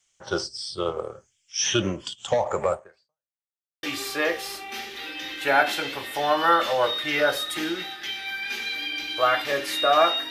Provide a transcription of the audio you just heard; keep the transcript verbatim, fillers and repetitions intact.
Artists uh, shouldn't talk about this. P six, Jackson Performer or P S two, Blackhead stock.